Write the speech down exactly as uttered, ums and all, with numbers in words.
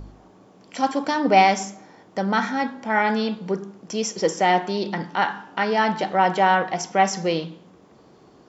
Choa Chu Kang West, the Mahaprajna Buddhist Society and Ayer Rajah Expressway